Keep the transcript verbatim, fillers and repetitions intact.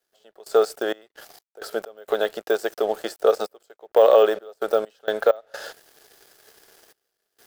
poselství, tak jsme tam jako nějaký teze k tomu chystal, jsem to překopal, ale líbila se mi ta myšlenka.